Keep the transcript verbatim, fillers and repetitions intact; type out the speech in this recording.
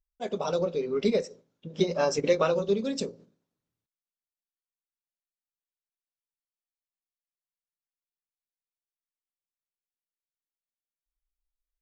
একটু ভালো করে তৈরি করো, ঠিক আছে? তুমি কি সিভিটাকে ভালো করে তৈরি করেছো?